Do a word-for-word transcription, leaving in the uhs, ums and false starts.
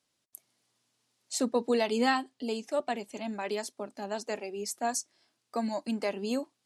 Su popularidad le hizo aparecer en varias portadas de revistas como "Interviú",